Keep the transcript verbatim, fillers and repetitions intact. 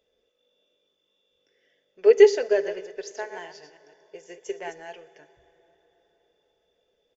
будешь угадывать персонажа из за тебя наруто